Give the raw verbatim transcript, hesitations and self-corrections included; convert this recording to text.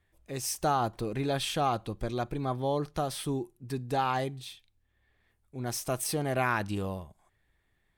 è stato rilasciato per la prima volta su The Dige, una stazione radio